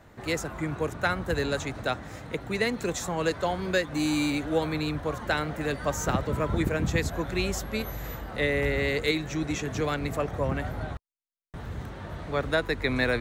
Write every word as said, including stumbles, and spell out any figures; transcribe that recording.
La chiesa più importante della città, e qui dentro ci sono le tombe di uomini importanti del passato, fra cui Francesco Crispi e, e il giudice Giovanni Falcone. Guardate che meraviglia!